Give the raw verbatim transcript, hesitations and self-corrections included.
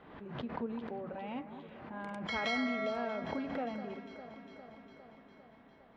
குழி போடுறேன். கரண்டியில் குழிக்கரண்டி இருக்கு